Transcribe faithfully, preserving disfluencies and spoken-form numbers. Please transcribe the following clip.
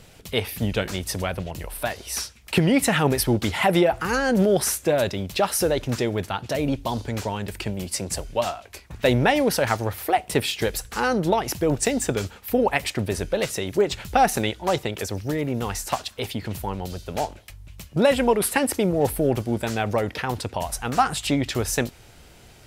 if you don't need to wear them on your face. Commuter helmets will be heavier and more sturdy, just so they can deal with that daily bump and grind of commuting to work. They may also have reflective strips and lights built into them for extra visibility, which personally I think is a really nice touch if you can find one with them on. Leisure models tend to be more affordable than their road counterparts, and that's due to a simple